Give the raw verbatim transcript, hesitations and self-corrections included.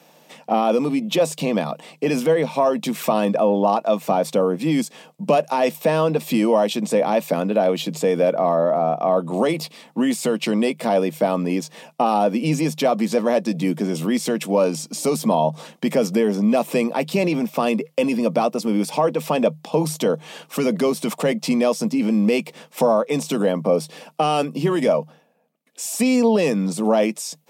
Uh, the movie just came out. It is very hard to find a lot of five-star reviews, but I found a few, or I shouldn't say I found it. I should say that our uh, our great researcher, Nate Kiley, found these. Uh, the easiest job he's ever had to do because his research was so small because there's nothing. I can't even find anything about this movie. It was hard to find a poster for The Ghost of Craig T. Nelson to even make for our Instagram post. Um, here we go. C. Lins writes,